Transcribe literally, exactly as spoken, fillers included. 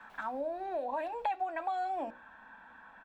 เอ้าเฮ้ยมึงได้บุญนะมึง